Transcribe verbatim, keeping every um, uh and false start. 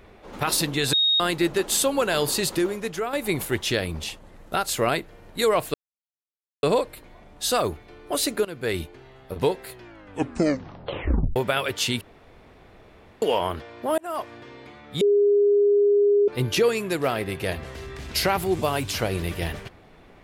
Passengers are reminded that someone else is doing the driving for a change. That's right, you're off the hook. So, what's it going to be? A book? A pug? Or about a cheeky one? Why not? You enjoying the ride again. Travel by train again.